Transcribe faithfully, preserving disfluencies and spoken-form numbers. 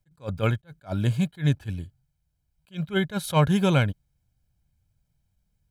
ଏ କଦଳୀଟା କାଲି ହିଁ କିଣିଥିଲି, କିନ୍ତୁ ଏଇଟା ସଢ଼ିଗଲାଣି ।